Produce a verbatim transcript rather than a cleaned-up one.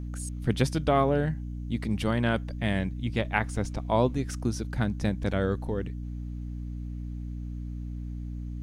For just a dollar, you can join up and you get access to all the exclusive content that I record